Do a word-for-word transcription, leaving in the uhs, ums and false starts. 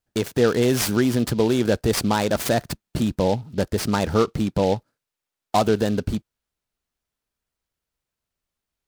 if there is reason to believe that this might affect people, that this might hurt people other than the people